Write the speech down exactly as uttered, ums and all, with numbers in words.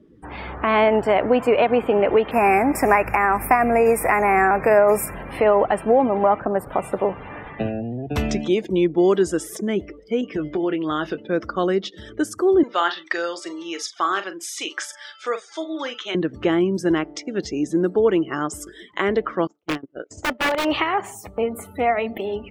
And uh, we do everything that we can to make our families and our girls feel as warm and welcome as possible. To give new boarders a sneak peek of boarding life at Perth College, the school invited girls in years five and six for a full weekend of games and activities in the boarding house and across campus. The boarding house is very big.